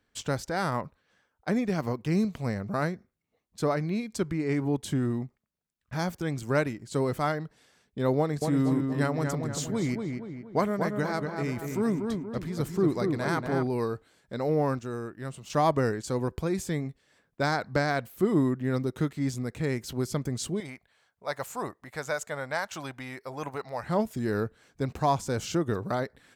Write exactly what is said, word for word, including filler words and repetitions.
stressed out, I need to have a game plan, right? So I need to be able to have things ready. So if I'm, you know, wanting to, to yeah, I want yeah, something sweet, sweet, why don't why I grab, grab a fruit, fruit, a piece of fruit, like an, like an apple, apple or an orange or, you know, some strawberries. So replacing that bad food, you know, the cookies and the cakes with something sweet, like a fruit, because that's going to naturally be a little bit more healthier than processed sugar, right?